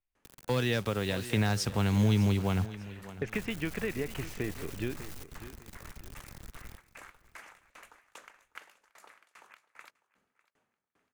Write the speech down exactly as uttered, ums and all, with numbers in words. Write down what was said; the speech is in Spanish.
pero ya al final se pone muy muy bueno. Es que sí, yo creería que es eso. Yo...